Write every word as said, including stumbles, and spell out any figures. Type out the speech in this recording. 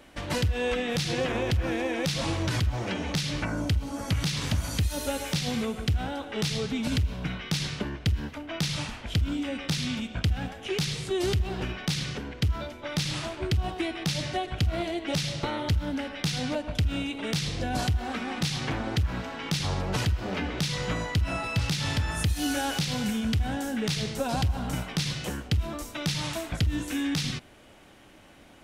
タバコの香り、冷え切ったキス、負けただけであなたは消えた。素直になれば続いて